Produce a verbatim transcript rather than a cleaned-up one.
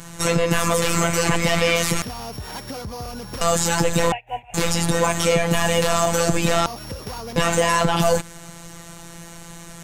An anomaly, I never answer calls. I curve on the blow, shot again. Bitches, do I care? Not at all, but we all. Not that I hope.